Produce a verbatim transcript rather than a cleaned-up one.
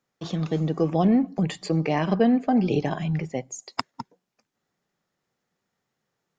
Eichenrinde gewonnen und zum Gerben von Leder eingesetzt.